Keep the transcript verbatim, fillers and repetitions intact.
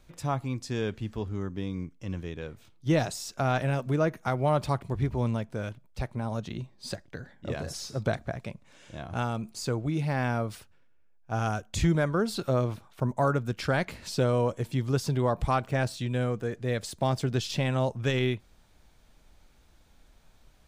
talking to people who are being innovative. Yes, uh, and I, we like. I want to talk to more people in like the technology sector of yes. this of backpacking. Yeah. Um, so we have uh, two members of from Art of the Trek. So if you've listened to our podcast, you know that they have sponsored this channel. They